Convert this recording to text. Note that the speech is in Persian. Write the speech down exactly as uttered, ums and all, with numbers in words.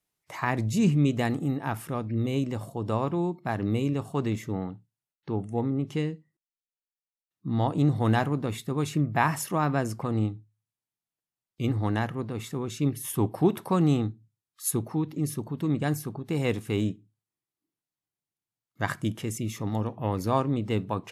ترجیح میدن این افراد میل خدا رو بر میل خودشون. دوم اینی که ما این هنر رو داشته باشیم بحث رو عوض کنیم، این هنر رو داشته باشیم سکوت کنیم. سکوت، این سکوت رو میگن سکوت حرفه‌ای. وقتی کسی شما رو آزار میده با